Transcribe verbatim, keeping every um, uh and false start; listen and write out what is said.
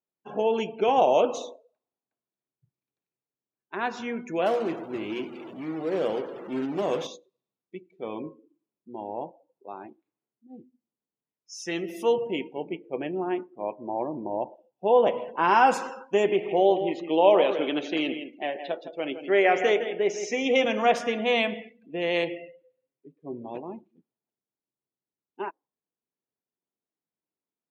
Holy God, as you dwell with me, you will, you must become more like me. Sinful people becoming like God more and more holy. As they behold his glory, as we're going to see in uh, chapter twenty-three, as they, they see him and rest in him, they become more like him.